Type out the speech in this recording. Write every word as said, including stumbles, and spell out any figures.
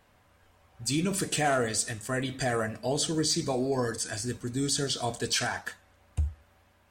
Dino Fekaris and Freddie Perren also received awards as the producers of the track.